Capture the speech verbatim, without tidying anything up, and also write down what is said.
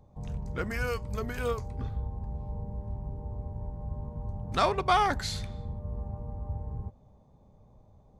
Let me up, let me up. No, the box.